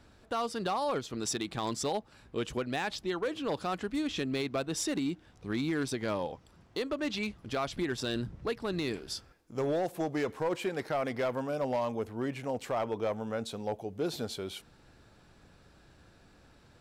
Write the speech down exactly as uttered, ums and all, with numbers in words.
thousand dollars from the City Council, which would match the original contribution made by the city three years ago. In Bemidji, Josh Peterson, Lakeland News. The Wolf will be approaching the county government along with regional tribal governments and local businesses